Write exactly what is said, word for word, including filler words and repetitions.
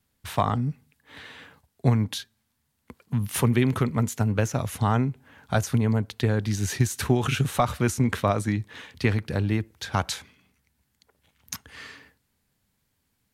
erfahren. Und von wem könnte man es dann besser erfahren, als von jemand, der dieses historische Fachwissen quasi direkt erlebt hat.